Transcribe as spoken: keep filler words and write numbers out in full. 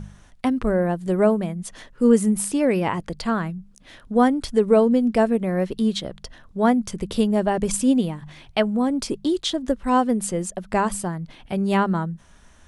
emperor of the Romans, who was in Syria at the time, one to the Roman governor of Egypt, one to the king of Abyssinia, and one to each of the provinces of Gassan and Yamam.